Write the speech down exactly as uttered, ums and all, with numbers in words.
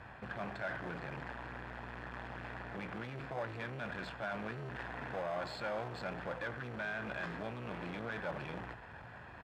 in contact with him. We grieve for him and his family, for ourselves, and for every man and woman of the U A W